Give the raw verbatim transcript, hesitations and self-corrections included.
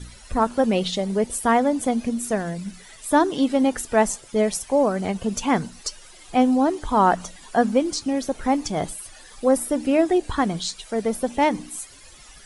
proclamation with silence and concern. Some even expressed their scorn and contempt, and one pot, a vintner's apprentice, was severely punished for this offence.